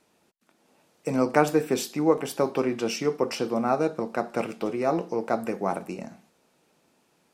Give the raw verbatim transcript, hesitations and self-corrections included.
En el cas de festiu aquesta autorització pot ser donada pel cap territorial o el cap de guàrdia.